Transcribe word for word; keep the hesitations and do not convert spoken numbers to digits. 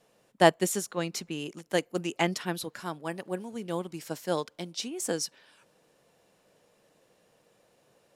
that this is going to be like when the end times will come. When when will we know it'll be fulfilled? And Jesus